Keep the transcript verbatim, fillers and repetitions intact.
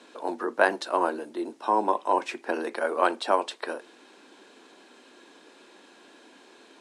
on Brabant Island in Palmer Archipelago, Antarctica.